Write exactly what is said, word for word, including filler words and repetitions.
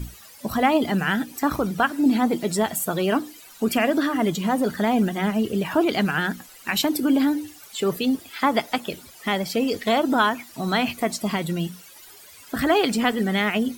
وخلايا الأمعاء تأخذ بعض من هذه الأجزاء الصغيرة وتعرضها على جهاز الخلايا المناعي اللي حول الأمعاء عشان تقول لها شوفي هذا أكل، هذا شيء غير ضار وما يحتاج تهاجميه. فخلايا الجهاز المناعي